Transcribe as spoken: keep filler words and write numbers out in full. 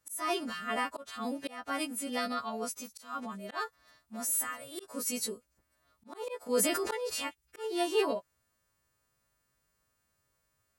साई भाडाको ठाउँ व्यापारिक जिल्लामा अवस्थित छ भनेर म साह्रै खुसी छु। मैले खोजेको पनि ठ्याक्कै यही हो।